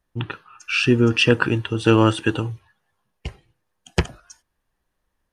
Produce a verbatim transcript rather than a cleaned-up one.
She will check into the hospital.